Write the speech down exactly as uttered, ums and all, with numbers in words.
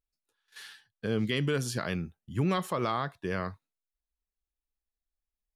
Ähm, Game Builders ist ja ein junger Verlag, der